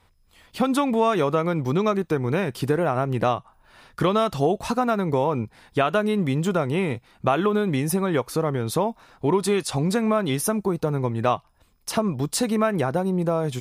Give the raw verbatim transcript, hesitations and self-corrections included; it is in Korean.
현 정부와 여당은 무능하기 때문에 기대를 안 합니다. 그러나 더욱 화가 나는 건 야당인 민주당이 말로는 민생을 역설하면서 오로지 정쟁만 일삼고 있다는 겁니다. 참 무책임한 야당입니다 해주셨습니다.